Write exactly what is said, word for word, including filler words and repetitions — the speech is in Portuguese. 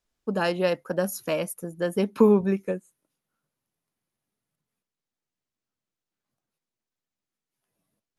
Faculdade, a época das festas, das repúblicas.